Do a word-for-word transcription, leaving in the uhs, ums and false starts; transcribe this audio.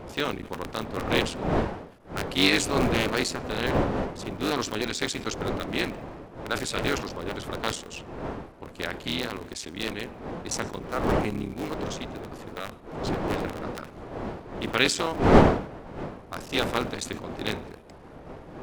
y por lo tanto el riesgo. Aquí es donde vais a tener sin duda los mayores éxitos, pero también, gracias a Dios, los mayores fracasos, porque aquí a lo que se viene es a contar lo que en ningún otro sitio de la ciudad se puede relatar. Y para eso hacía falta este continente.